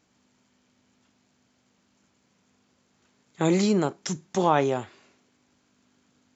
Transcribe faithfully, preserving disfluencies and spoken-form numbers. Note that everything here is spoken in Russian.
алина тупая